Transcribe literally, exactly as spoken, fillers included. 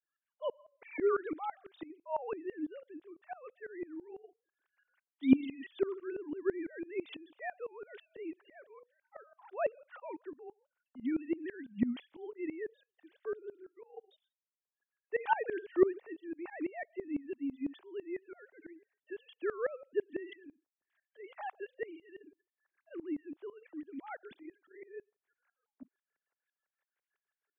Oh, pure democracy always ends up in totalitarian rule. These usurpers of liberty in our nation's capital and our state's capital are quite comfortable using their useful idiots to further their goals. They hide their true intentions behind the activities of these useful idiots in our country to stir up division. They have to stay hidden, at least until a true democracy is created.